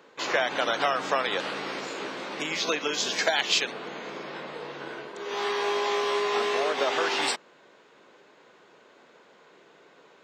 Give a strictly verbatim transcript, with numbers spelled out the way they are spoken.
Track on that car in front of you. He usually loses traction. On board the Hershey's